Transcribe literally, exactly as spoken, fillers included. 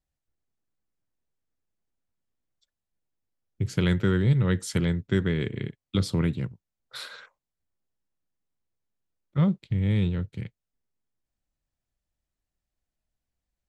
Excelente de bien o excelente de lo sobrellevo. Ok, ok.